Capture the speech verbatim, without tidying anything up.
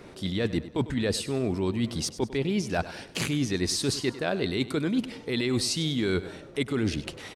qu'il y a des populations aujourd'hui qui se paupérisent. La crise, elle est sociétale, elle est économique, elle est aussi euh, écologique.